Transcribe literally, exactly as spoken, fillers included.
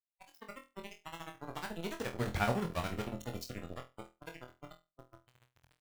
We're powered by